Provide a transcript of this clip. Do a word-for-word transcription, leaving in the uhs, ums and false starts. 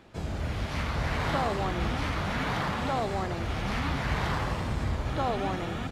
Stall warning. Stall warning. Stall warning.